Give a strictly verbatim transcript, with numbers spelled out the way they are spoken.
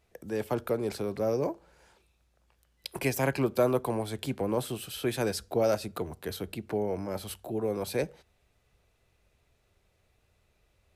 de Falcon y el Soldado, que está reclutando como su equipo, ¿no? Su, su Suicide Squad, así como que su equipo más oscuro, no sé.